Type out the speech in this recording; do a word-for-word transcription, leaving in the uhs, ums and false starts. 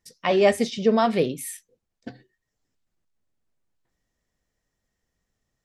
Aí assisti de uma vez.